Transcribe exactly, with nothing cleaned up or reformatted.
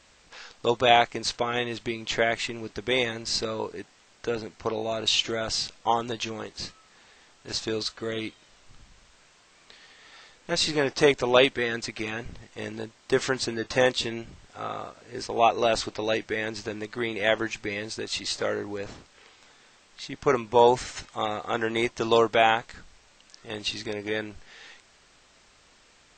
Low back and spine is being traction with the band, so it doesn't put a lot of stress on the joints. This feels great. Now she's going to take the light bands again, and the difference in the tension uh, is a lot less with the light bands than the green average bands that she started with. She put them both uh, underneath the lower back, and she's going to again